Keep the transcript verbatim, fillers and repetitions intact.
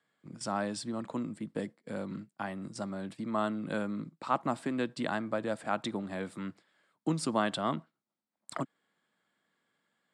sei es, wie man Kundenfeedback ähm, einsammelt, wie man ähm, Partner findet, die einem bei der Fertigung helfen und so weiter.